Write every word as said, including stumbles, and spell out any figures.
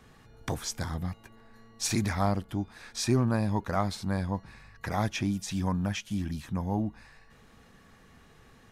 povstávat, Siddhartu, silného, krásného, kráčejícího na štíhlých nohou,